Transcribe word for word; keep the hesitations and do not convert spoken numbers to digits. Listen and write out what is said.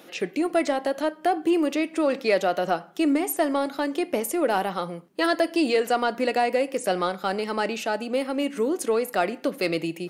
छुट्टियों पर जाता था तब भी मुझे ट्रोल किया जाता था कि मैं सलमान खान के पैसे उड़ा रहा हूँ। यहाँ तक कि ये इल्जामात भी लगाए गए कि सलमान खान ने हमारी शादी में हमें रोल्स रॉयस गाड़ी तोहफे में दी थी।